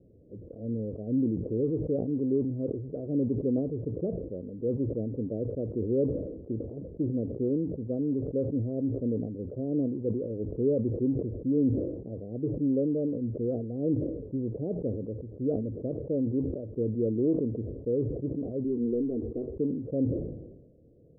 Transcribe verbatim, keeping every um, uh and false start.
eine rein militärische Angelegenheit, es ist auch eine diplomatische Plattform, in der sich, wir haben zum Beitrag gehört, gut achtzig Nationen zusammengeschlossen haben, von den Amerikanern über die Europäer bis hin zu vielen arabischen Ländern. Und der allein diese Tatsache, dass es hier eine Plattform gibt, auf der Dialog und Gespräch zwischen all diesen Ländern stattfinden kann,